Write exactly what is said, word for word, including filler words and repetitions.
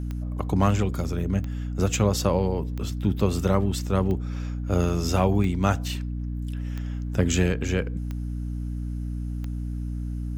ako manželka zrejme, začala sa o túto zdravú stravu e, zaujímať. Takže že